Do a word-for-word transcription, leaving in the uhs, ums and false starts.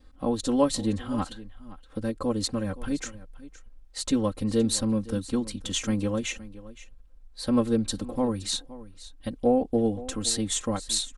I was delighted in heart, for that God is not our patron. Still I condemned some of the guilty to strangulation, some of them to the quarries, and all all to receive stripes.